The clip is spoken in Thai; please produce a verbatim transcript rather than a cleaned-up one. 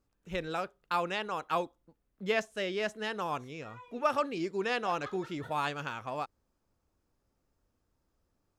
เห็นแล้วเอาแน่นอนเอา yes say yes แน่นอนงี้เหรอกูว่าเขาหนีกูแน่นอนอ่ะกูขี่ควายมาหาเขาอ่ะ